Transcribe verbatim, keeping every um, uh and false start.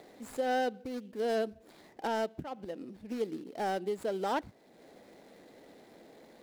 It's a big uh, uh, problem, really. Uh, there's a lot